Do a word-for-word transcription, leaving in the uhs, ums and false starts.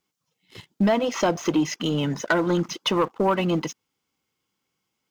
Many subsidy schemes are linked to reporting and